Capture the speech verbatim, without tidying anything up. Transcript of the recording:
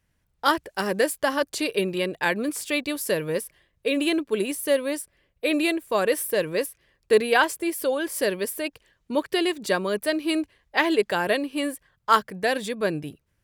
اَتھ عہدَس تحت چھِ Indian administrative service, Indian police service, Indian forest service, تہٕ ریاستی سول سروسٕک مُختٔلِف جمٲژن ہٕنٛدۍ اہلکارن ہٕنٛز اکھ درجہٕ بندی۔